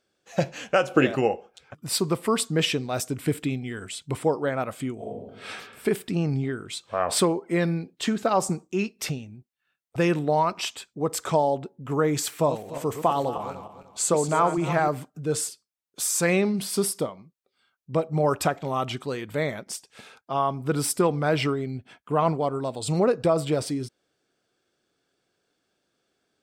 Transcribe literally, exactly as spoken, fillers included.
That's pretty yeah. cool. So the first mission lasted fifteen years before it ran out of fuel. fifteen years. Wow. So in two thousand eighteen, they launched what's called Grace Foe for follow-on. So now we have this same system, but more technologically advanced, um, that is still measuring groundwater levels. And what it does, Jesse, is